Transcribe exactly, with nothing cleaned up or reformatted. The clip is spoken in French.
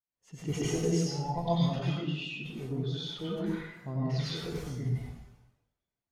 Cette espèce se rencontre en Afrique du Sud et au Lesotho en Eswatini.